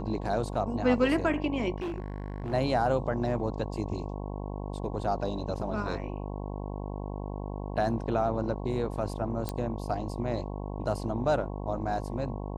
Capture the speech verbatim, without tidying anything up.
लिखा है उसका अपने हाथों बिल्कुल नहीं से। पढ़ के नहीं आई थी नहीं यार, वो पढ़ने में बहुत कच्ची थी, उसको कुछ आता ही नहीं था, समझ ले। भाई। टेंथ क्लास मतलब कि फर्स्ट टर्म में उसके साइंस में दस नंबर और मैथ्स में